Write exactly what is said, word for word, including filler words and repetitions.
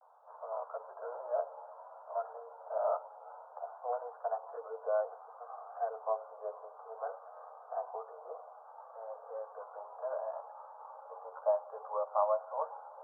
uh, computer here. Only uh, phone is connected with the help of U S B cable and putting it, and here's the printer, and it is connected to a power source.